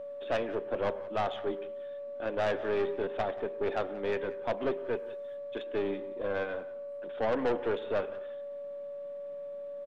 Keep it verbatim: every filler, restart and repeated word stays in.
signs were put up last week, and I've raised the fact that we haven't made it public, that just to uh, inform motorists that